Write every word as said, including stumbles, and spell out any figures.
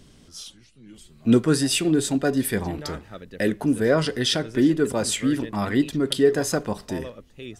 Nos positions ne sont pas différentes. Elles convergent et chaque pays devra suivre un rythme qui est à sa portée.